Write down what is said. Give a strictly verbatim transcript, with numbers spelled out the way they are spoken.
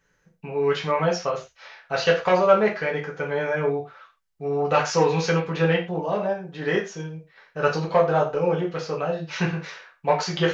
O último é o mais fácil. Acho que é por causa da mecânica também, né? O, o Dark Souls um você não podia nem pular, né? Direito, você- era tudo quadradão ali o personagem. Mal conseguia